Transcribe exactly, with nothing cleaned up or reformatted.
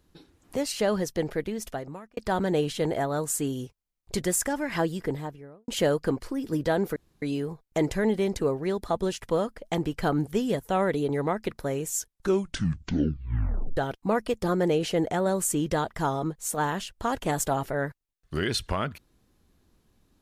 This show has been produced by Market Domination, L L C. To discover how you can have your own show completely done for you and turn it into a real published book and become the authority in your marketplace, go to market domination l l c dot com slash podcast offer. This podcast